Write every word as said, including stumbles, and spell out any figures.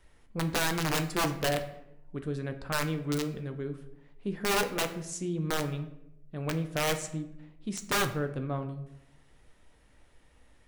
When Diamond went to his bed, which was in a tiny room in the roof, he heard it like the sea moaning, and when he fell asleep, he still heard the moaning.